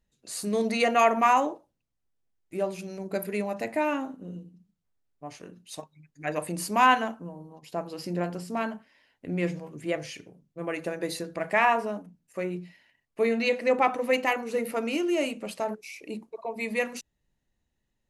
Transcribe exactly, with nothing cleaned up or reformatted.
Se num dia normal, eles nunca viriam até cá, eh, nós só íamos mais ao fim de semana, não, não estávamos assim durante a semana. Mesmo viemos, o meu marido também veio cedo para casa. Foi, foi um dia que deu para aproveitarmos em família e para estarmos e para convivermos.